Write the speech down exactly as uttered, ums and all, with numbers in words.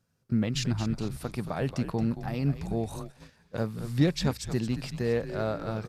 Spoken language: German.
Menschenhandel, Vergewaltigung, Einbruch, äh, Wirtschaftsdelikte, äh,